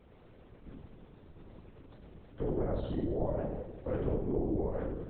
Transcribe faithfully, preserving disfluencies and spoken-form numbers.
Don't ask me why. I don't know why.